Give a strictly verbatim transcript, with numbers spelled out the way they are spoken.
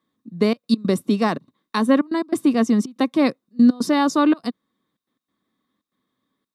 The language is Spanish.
de investigar. Hacer una investigacioncita que no sea solo